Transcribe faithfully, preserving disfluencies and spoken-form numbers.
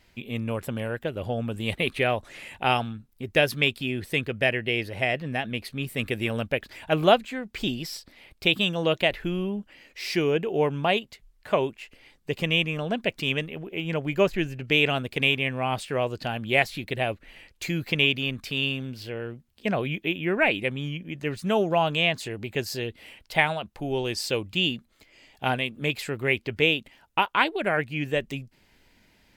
in North America, the home of the N H L. Um, it does make you think of better days ahead, and that makes me think of the Olympics. I loved your piece taking a look at who should or might coach the Canadian Olympic team. And, you know, we go through the debate on the Canadian roster all the time. Yes, you could have two Canadian teams or, you know, you, you're right. I mean, you, there's no wrong answer because the talent pool is so deep, and it makes for a great debate. I, I would argue that the